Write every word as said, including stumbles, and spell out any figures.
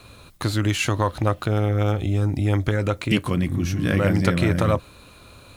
közül is sokaknak uh, ilyen, ilyen példakép. Ikonikus, ugye? Mint a két alap